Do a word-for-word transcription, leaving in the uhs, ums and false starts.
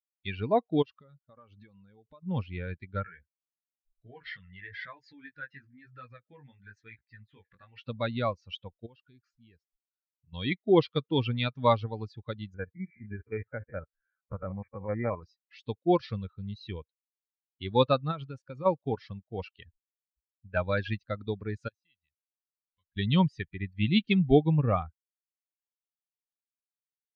И жила кошка, рожденная у подножья этой горы. Коршун не решался улетать из гнезда за кормом для своих птенцов, потому что боялся, что кошка их съест. Но и кошка тоже не отваживалась уходить за пищей для своих котят, потому что боялась, что коршун их унесет. И вот однажды сказал коршун кошке: «Давай жить как добрые соседи. Поклянемся перед великим богом Ра,